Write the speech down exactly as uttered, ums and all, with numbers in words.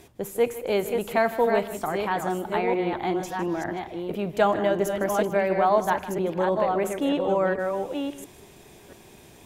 The sixth is be careful with sarcasm, irony, and humor. If you don't know this person very well, that can be a little bit risky, or